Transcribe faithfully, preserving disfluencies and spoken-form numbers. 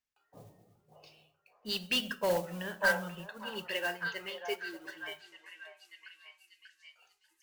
I bighorn hanno abitudini prevalentemente diurne.